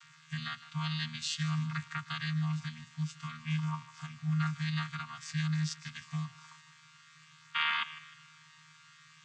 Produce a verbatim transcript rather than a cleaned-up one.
En la actual emisión rescataremos del injusto olvido algunas de las grabaciones que dejó